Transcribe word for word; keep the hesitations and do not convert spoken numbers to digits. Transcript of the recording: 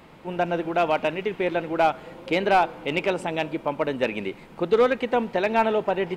ఉందన్నది కూడా వాటన్నిటి పేర్లను కూడా కేంద్ర ఎన్నికల సంఘానికి పంపడం జరిగింది. కొద్ది రోజుల క్రితం తెలంగాణలో పర్యటి